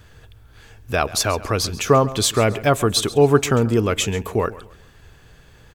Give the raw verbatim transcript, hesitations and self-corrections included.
That was how President Trump described efforts to overturn the election in court.